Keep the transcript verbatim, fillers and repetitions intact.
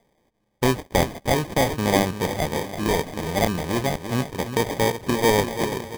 Estas alzas no han dejado de ser en gran medida un proceso ideológico.